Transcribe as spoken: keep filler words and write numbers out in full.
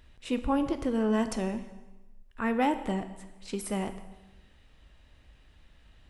She pointed to the letter. "I read that," she said.